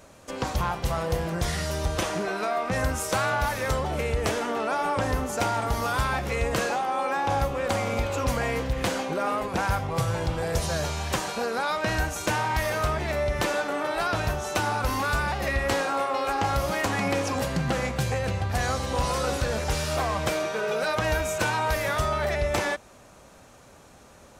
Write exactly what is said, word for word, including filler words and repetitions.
Love inside your head, love inside of my head, all that we need to make love happen. They say, love inside your head, love inside of my head, all that we need to make it happen. Oh, love inside your head.